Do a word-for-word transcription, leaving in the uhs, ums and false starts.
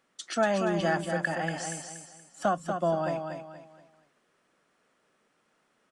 Strange Africa is, thought the boy.